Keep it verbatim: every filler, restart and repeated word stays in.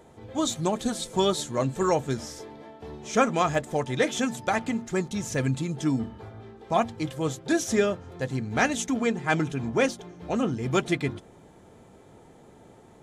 was not his first run for office. Sharma had fought elections back in twenty seventeen too. But it was this year that he managed to win Hamilton West on a Labour ticket.